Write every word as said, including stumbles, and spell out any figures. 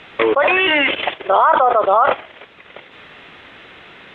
ধর ধর ধর